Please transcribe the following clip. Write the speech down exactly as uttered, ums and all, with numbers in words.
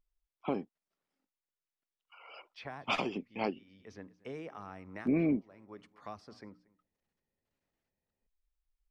はい。はい、はい。is an A I natural language processing